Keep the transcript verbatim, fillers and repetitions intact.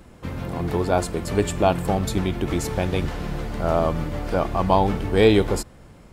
on those aspects, which platforms you need to be spending um, the amount, where your